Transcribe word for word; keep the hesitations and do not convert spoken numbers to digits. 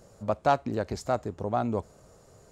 Battaglia che state provando a